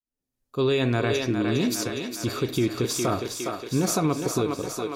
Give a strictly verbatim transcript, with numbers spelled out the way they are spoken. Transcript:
Коли я нарешті навівся і хотів йти в сад, мене саме покликали.